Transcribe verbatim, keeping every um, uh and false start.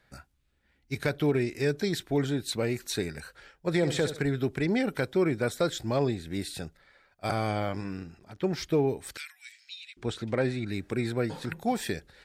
и которые это используют в своих целях. Вот я вам сейчас приведу пример, который достаточно малоизвестен. О, о том, что второй в мире после Бразилии производитель кофе